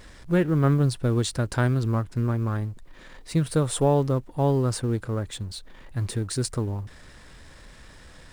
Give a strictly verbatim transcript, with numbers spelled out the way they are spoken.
great remembrance by which that time is marked in my mind seems to have swallowed up all lesser recollections, and to exist alone.